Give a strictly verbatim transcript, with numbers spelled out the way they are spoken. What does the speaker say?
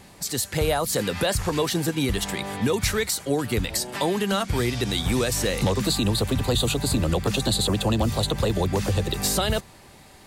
Fastest payouts and the best promotions in the industry. No tricks or gimmicks. Owned and operated in the U S A. Motor Casino is a free-to-play social casino. No purchase necessary. twenty-one plus to play. Void where prohibited. Sign up.